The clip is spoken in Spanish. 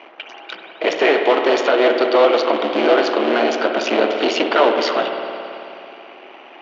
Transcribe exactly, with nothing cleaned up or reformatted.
Este deporte está abierto a todos los competidores con una discapacidad física o visual.